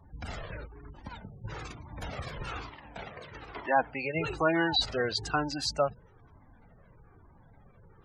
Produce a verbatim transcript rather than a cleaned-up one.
Yeah, beginning players, there's tons of stuff